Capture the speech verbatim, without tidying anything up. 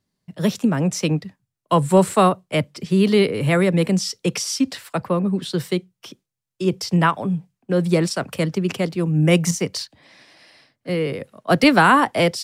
rigtig mange tænkte, og hvorfor at hele Harry og Meghans exit fra kongehuset fik et navn, noget vi alle sammen kaldte det. Vi kaldte det jo Megxit. Øh, og det var, at